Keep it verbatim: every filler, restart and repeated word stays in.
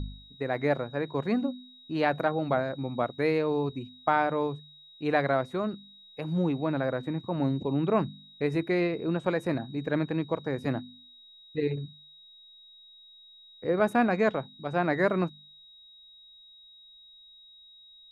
de la guerra, sale corriendo y atrás bomba- bombardeos, disparos, y la grabación es muy buena, la grabación es como en- con un dron, es decir, que es una sola escena, literalmente no hay corte de escena. Eh, es basada en la guerra, basada en la guerra, no.